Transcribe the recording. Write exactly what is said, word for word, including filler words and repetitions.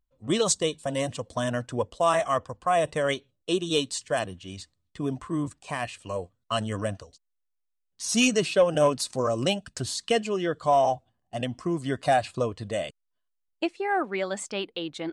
Real Estate Financial Planner to apply our proprietary eighty-eight strategies to improve cash flow on your rentals. See the show notes for a link to schedule your call and improve your cash flow today. If you're a real estate agent